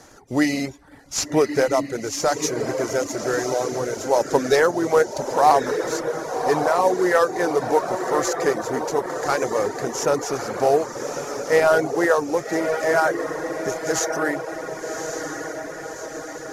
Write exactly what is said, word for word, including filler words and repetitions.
we split that up into sections because that's a very long one as well. From there, we went to Proverbs. And now we are in the book of First Kings. We took kind of a consensus vote, and we are looking at the history